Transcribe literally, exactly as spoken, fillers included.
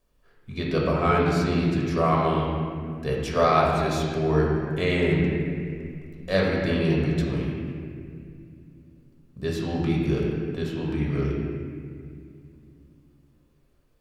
You get the behind the scenes of drama that drives this sport and everything in between. This will be good. This will be really good.